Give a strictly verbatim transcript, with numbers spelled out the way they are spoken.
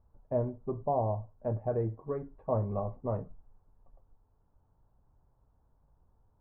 and the bar and had a great time last night.